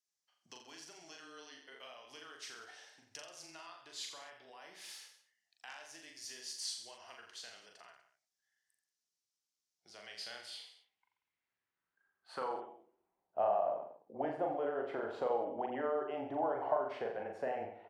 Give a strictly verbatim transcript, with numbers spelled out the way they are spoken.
The wisdom literally, uh, literature does not describe life as it exists one hundred percent of the time. Does that make sense? So, uh, wisdom literature, so when you're enduring hardship and it's saying,